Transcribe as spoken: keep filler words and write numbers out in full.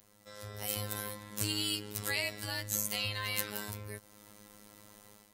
I am a deep red blood stain. I am a